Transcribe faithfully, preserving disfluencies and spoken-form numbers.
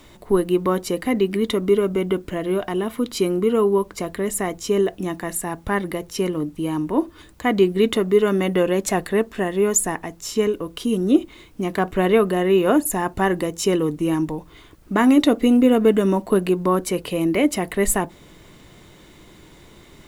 kwe gi boche ka digri to biro bedo prariyo alafu chieng' biro wuok chakre saa achiel nyaka saa apar gachiel odhiambo ka digri to biro medore chakre prariyo saa achiel okinyi nyaka prariyo gariyo saa apar gachiel odhiambo. Bang'e to piny biro bedo mokwe gi boche kende chakre saa